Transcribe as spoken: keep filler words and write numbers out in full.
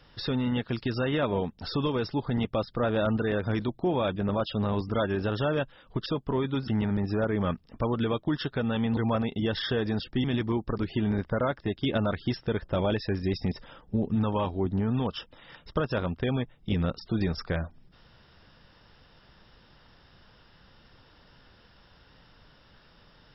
Сёння некалькі заяваў. Судовыя слуханні па справе Андрэя Гайдукова, абвінавачанага ў здрадзе дзяржаве, хутчэй пройдуць зачыненымі дзвярыма. Паводле Вакульчыка, на мінрыманы яшчэ адзін шпігель быў прадухілены тэракт, які анархісты рыхтаваліся здзейсніць у навагоднюю ноч. З працягам тэмы Інна Студзінская.